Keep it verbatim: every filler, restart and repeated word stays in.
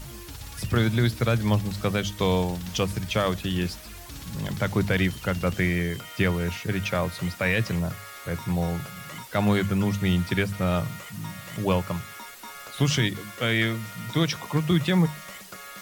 Справедливости ради можно сказать, что в Just Reach Out есть такой тариф, когда ты делаешь Reach Out самостоятельно, поэтому кому это нужно и интересно, welcome. Слушай, ты очень крутую тему